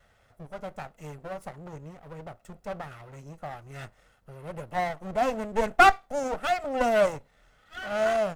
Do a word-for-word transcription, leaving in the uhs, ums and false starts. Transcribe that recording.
กูก็จะจัดเองเพราะว่าสองหมื่นนี้เอาไว้แบบชุดเจ้าบ่าวอะไรอย่างนี้ก่อนเนี่ยเออแล้วเดี๋ยวพอกูได้เงินเดือนปั๊บกูให้มึงเลยเออ